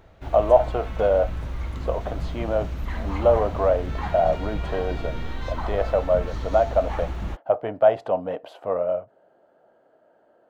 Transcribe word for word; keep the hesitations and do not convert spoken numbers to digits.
A lot of the sort of consumer lower grade uh, routers and, and D S L modems and that kind of thing have been based on M I P S for a